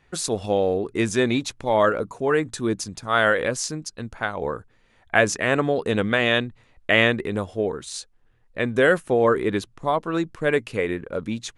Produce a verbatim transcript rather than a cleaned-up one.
universal whole is in each part according to its entire essence and power, as animal in a man and in a horse, and therefore it is properly predicated of each